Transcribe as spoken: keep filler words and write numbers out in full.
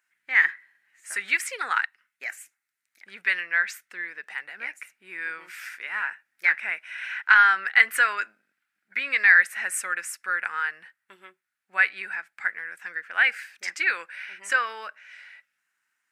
Yeah. So, so you've seen a lot. Yes. Yeah. You've been a nurse through the pandemic. Yes. You've, mm-hmm. yeah. yeah. Okay. Um, and so being a nurse has sort of spurred on mm-hmm. what you have partnered with Hungry for Life yeah. to do. Mm-hmm. So